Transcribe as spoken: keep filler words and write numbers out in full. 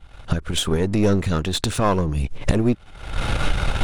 I persuade the young countess to follow me, and we...